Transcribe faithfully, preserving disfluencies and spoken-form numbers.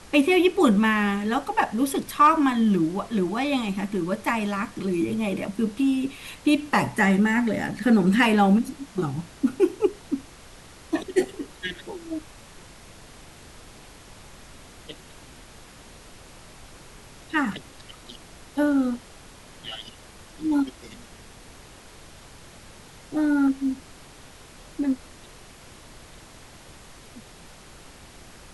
ไปเที่ยวญี่ปุ่นมาแล้วก็แบบรู้สึกชอบมันหรือว่าหรือว่ายังไงคะหรือว่าใจรักหรือยังไงเดี๋ยวคือพี่พี่แปลกใจมากเลยอะขนมไทยเราไม่ชอบหรอค่ะเออเออเออมัน